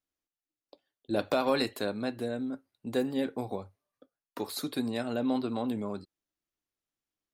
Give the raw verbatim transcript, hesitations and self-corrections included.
La parole est à Madame Danielle Auroi, pour soutenir l'amendement numéro dix.